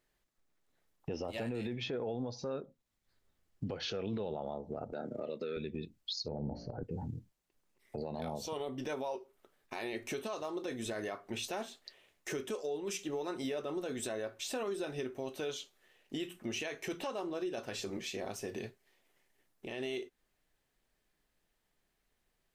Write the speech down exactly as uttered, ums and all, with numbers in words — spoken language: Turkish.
Ya zaten öyle Yani bir şey olmasa başarılı da olamazlar. Yani arada öyle bir şey olmasaydı hani ya kazanamaz. sonra bir de Val hani kötü adamı da güzel yapmışlar. Kötü olmuş gibi olan iyi adamı da güzel yapmışlar. O yüzden Harry Potter iyi tutmuş ya. Kötü adamlarıyla taşınmış ya seri. Yani